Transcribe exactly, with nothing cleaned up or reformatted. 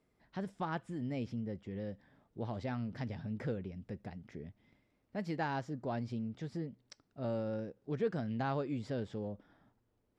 他是发自内心的觉得我好像看起来很可怜的感觉。但其实大家是关心，就是呃，我觉得可能大家会预设说，